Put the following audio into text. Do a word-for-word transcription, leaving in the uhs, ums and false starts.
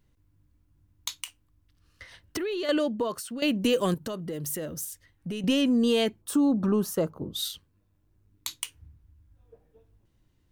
Three yellow box wey dey on top themselves, they dey near two blue circles.